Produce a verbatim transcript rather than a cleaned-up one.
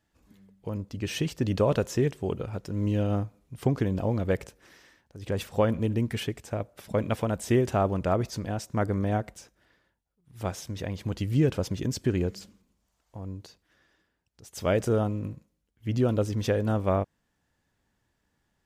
Und die Geschichte, die dort erzählt wurde, hat in mir einen Funkeln in den Augen erweckt, dass ich gleich Freunden den Link geschickt habe, Freunden davon erzählt habe. Und da habe ich zum ersten Mal gemerkt, was mich eigentlich motiviert, was mich inspiriert. Und das zweite an Video, an das ich mich erinnere, war